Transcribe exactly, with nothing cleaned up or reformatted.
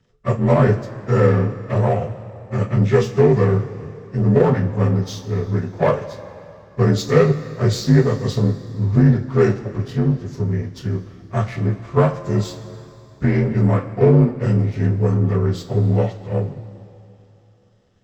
at night uh, at all, uh, and just go there in the morning when it's uh, really quiet. But instead, I see that as a really great opportunity for me to actually practice being in my own energy when there is a lot of